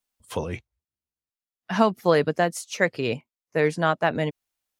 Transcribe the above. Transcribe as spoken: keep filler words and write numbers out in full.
Hopefully. Hopefully, but that's tricky. There's not that many